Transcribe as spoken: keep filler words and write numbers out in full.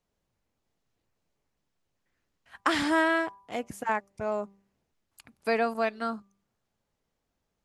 Ajá, exacto. Pero bueno.